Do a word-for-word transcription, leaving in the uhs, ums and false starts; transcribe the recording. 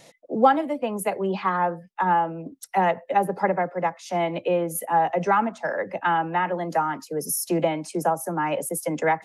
One of the things that we have um, uh, as a part of our production is uh, a dramaturg, um, Madeline Daunt, who is a student, who's also my assistant director.